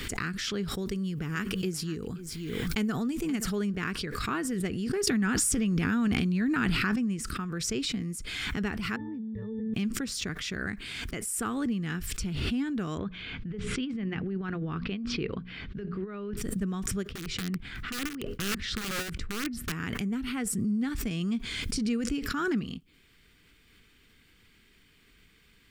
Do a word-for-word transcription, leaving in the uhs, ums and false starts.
actually holding you back is you. is you. And the only thing that's holding back your cause is that you guys are not sitting down and you're not having these conversations about how do we build an infrastructure that's solid enough to handle the season that we want to walk into, the growth, the multiplication. How do we actually move towards that? And that has nothing to do with the economy.